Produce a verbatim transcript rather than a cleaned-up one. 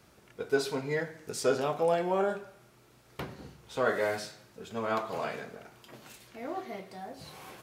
But this one here that says alkaline water, sorry guys, there's no alkaline in that. Arrowhead does.